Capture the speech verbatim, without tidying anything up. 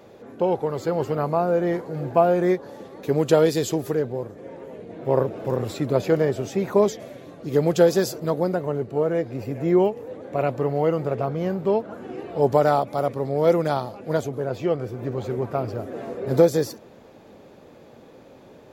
Todos conocemos una madre, un padre que muchas veces sufre por, por, por situaciones de sus hijos y que muchas veces no cuentan con el poder adquisitivo para promover un tratamiento o para, para promover una, una superación de ese tipo de circunstancias. Entonces,